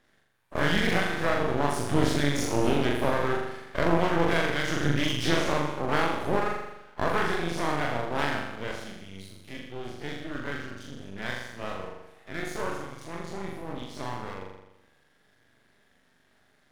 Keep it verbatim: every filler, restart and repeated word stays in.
Are you the kind of driver that wants to push things a little bit farther? Ever wonder what that adventure could be just on, around the corner? Our friends at Nissan have a lineup of S U Vs with capabilities to take your adventure to the next level. And it starts with the twenty twenty-four Nissan Rogue.